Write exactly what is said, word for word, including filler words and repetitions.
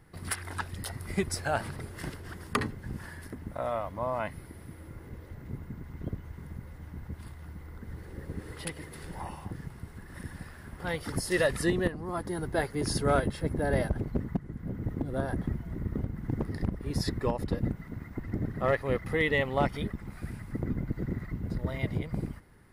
It's uh, oh my. Check it. Oh. Oh, you can see that Z-Man right down the back of his throat. Check that out. Look at that. He scoffed it. I reckon we're pretty damn lucky to land him.